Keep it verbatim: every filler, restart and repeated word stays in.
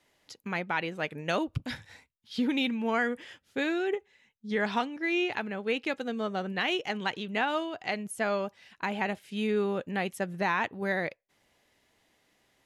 my body's like, nope, you need more food. You're hungry. I'm going to wake you up in the middle of the night and let you know. And so I had a few nights of that where